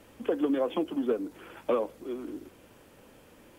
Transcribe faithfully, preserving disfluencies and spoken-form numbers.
l'agglomération toulousaine. Alors, euh,